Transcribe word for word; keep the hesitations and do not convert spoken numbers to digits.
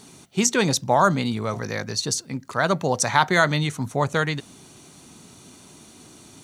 He's doing his bar menu over there that's just incredible. It's a happy hour menu from four thirty to